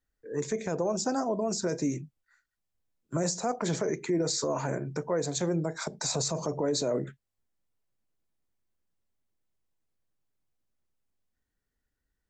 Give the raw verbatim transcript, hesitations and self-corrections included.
الفكره ضمان سنه وضمان سنتين. ما يستحقش الفرق الكبير ده الصراحه. يعني انت كويس، انا شايف انك خدت صفقه كويسه قوي.